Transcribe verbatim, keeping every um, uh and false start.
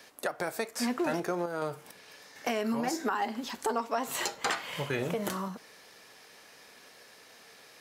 Ja, perfekt. Ja, gut. Dann können wir ja... Äh, Moment raus. mal, ich habe da noch was. Okay. Genau.